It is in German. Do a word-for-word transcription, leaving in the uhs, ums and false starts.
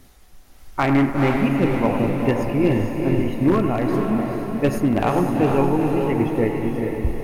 Einen Energieverbraucher wie das Gehirn kann sich nur leisten, dessen Nahrungsversorgung sichergestellt ist.